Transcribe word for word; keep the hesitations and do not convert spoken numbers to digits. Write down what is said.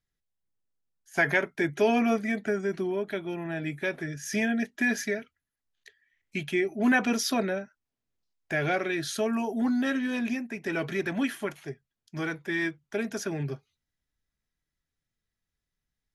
sacarte todos los dientes de tu boca con un alicate sin anestesia y que una persona te agarre solo un nervio del diente y te lo apriete muy fuerte durante treinta segundos.